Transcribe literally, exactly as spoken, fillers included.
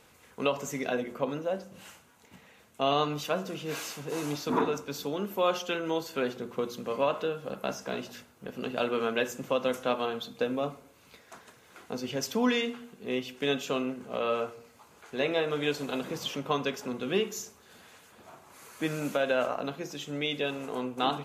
Und auch, dass ihr alle gekommen seid. Ähm, ich weiß nicht, ob ich jetzt mich so gut als Person vorstellen muss. Vielleicht nur kurz ein paar Worte. Ich weiß gar nicht, wer von euch alle bei meinem letzten Vortrag da war im September. Also ich heiße Tuli. Ich bin jetzt schon äh, länger immer wieder so in anarchistischen Kontexten unterwegs. Bin bei der anarchistischen Medien- und Nachrichten